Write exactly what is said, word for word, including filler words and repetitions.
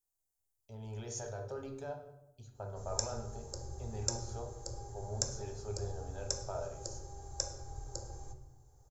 en la Iglesia Católica hispanoparlante en el uso común se les suele denominar padres.